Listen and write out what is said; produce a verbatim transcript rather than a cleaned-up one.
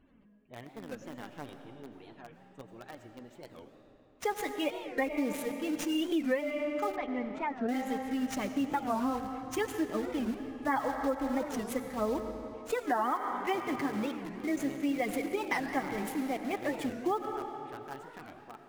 两人在这个现场上演甜蜜的五连拍，做足了爱情片的噱頭。張晨月來自此堅持一人，không phải ngần trao cho Lưu Dực Phi trái tim bằng màu hồng trước sự ấu kính và ôm cô thân mật trên sân khấu. Trước đó, Ray từng khẳng định Lưu Dực Phi là diễn viên anh cảm thấy xinh đẹp nhất ở Trung Quốc.